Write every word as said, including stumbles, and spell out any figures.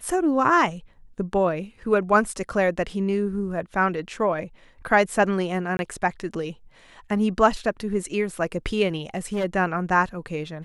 "So do I," the boy, who had once declared that he knew who had founded Troy, cried suddenly and unexpectedly, and he blushed up to his ears like a peony, as he had done on that occasion.